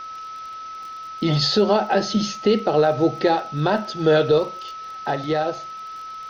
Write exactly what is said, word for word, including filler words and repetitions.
Il sera assisté par l'avocat Matt Murdock alias